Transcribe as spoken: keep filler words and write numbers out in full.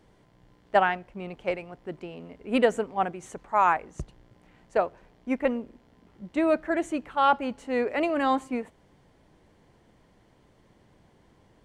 that I'm communicating with the dean. He doesn't want to be surprised. So you can do a courtesy copy to anyone else you